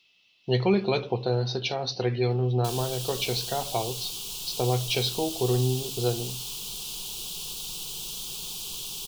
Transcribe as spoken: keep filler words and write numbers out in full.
Několik let poté se část regionu známá jako Česká Pfalz stala českou korunní zemí.